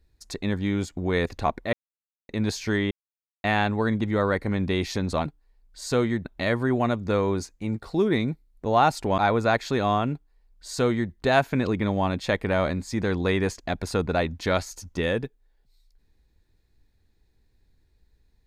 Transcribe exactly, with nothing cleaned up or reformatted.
to interviews with top industry, and we're going to give you our recommendations on. So you're every one of those, including the last one I was actually on. So you're definitely going to want to check it out and see their latest episode that I just did.